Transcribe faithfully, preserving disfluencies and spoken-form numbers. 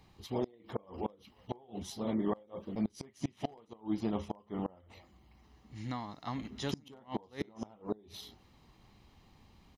The twenty-eight car, watch. Boom, slam me right up. And the sixty-four is always in a fucking wreck. No, I'm just Two jackpots, they don't know how to race.